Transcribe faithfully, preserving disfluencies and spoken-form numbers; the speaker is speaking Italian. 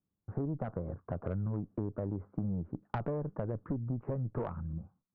Ferita aperta tra noi e i palestinesi, aperta da più di cento anni.